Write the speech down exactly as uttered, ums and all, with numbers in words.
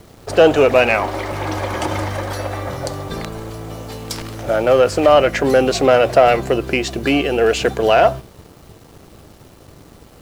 It's done to it by now. I know that's not a tremendous amount of time for the piece to be in the reciprolap.